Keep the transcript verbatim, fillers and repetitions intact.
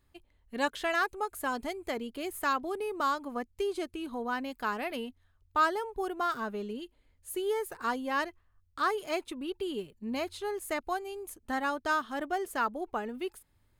રક્ષણાત્મક સાધન તરીકે સાબુની માંગ વધતી જતી હોવાને કારણે પાલમપુરમાં આવેલી સીએસઆઈઆર આઈએચબીટીએ નેચરલ સેપોનિન્સ ધરાવતા હર્બલ સાબુ પણ વિકસાવી